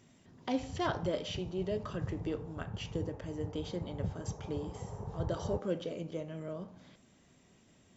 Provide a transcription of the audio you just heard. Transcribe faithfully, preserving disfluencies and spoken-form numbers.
I felt that she didn't contribute much to the presentation in the first place or the whole project in general